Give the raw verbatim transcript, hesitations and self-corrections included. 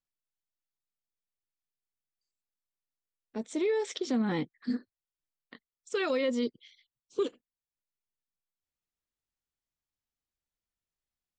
あ、釣りは好きじゃない。それ親父。